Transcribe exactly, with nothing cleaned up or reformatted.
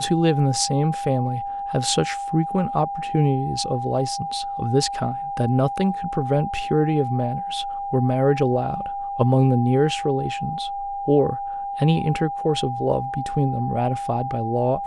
who live in the same family have such frequent opportunities of license of this kind that nothing could prevent purity of manners or marriage allowed among the nearest relations, or any intercourse of love between them ratified by law